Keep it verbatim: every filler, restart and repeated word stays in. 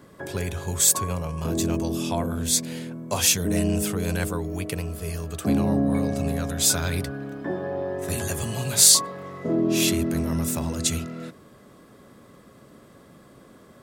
played host to unimaginable horrors, ushered in through an ever-weakening veil between our world and the other side. They live among us, shaping our mythology,